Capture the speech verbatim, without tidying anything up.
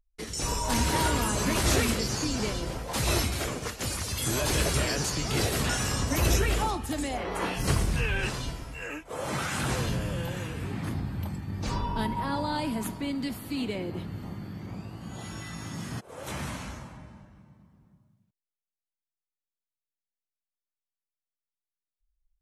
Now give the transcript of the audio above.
Let the dance begin. Retreat ultimate. An ally has been defeated.